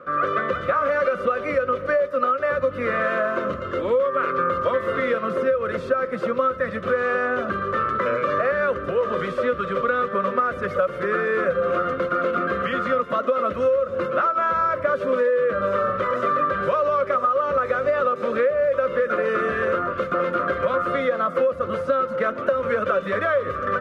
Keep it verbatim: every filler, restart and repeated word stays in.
Carrega sua guia no peito, não nega o que é. Oba! Confia no seu orixá que te mantém de pé. É o povo vestido de branco numa sexta-feira, pedindo pra dona do ouro lá na cachoeira. Coloca a mala na gamela pro rei da pedreira. Confia na força do santo que é tão verdadeira. E aí?